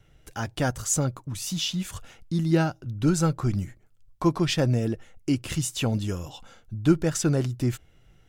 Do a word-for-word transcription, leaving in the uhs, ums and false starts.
À quatre, cinq ou six chiffres, il y a deux inconnus, Coco Chanel et Christian Dior, deux personnalités